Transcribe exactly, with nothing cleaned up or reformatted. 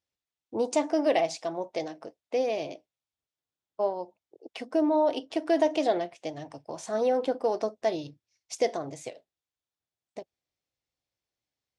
にちゃくぐらいしか持ってなくって、こう、曲もいっきょくだけじゃなくて、なんかこうさんよんきょく踊ったりしてたんですよ。で